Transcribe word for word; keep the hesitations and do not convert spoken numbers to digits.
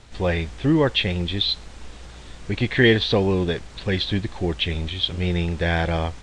play through our changes. We could create a solo that plays through the chord changes, meaning that uh,